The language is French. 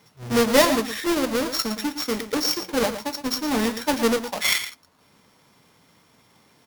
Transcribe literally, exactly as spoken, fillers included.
Les verbes fluoraux sont utiles aussi pour la transmission d'un ultraviolet proche.